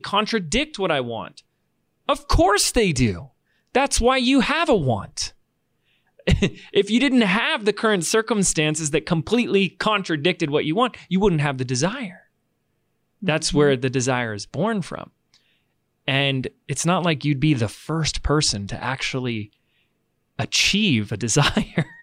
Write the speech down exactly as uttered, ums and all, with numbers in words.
contradict what I want. Of course they do. That's why you have a want. If you didn't have the current circumstances that completely contradicted what you want, you wouldn't have the desire. That's mm-hmm. where the desire is born from. And it's not like you'd be the first person to actually achieve a desire.